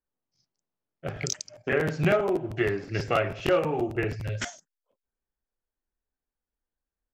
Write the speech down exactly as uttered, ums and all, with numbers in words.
There's no business like show business.